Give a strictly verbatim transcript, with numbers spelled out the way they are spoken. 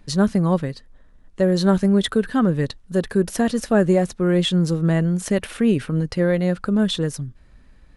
is nothing of it. There is nothing which could come of it that could satisfy the aspirations of men set free from the tyranny of commercialism.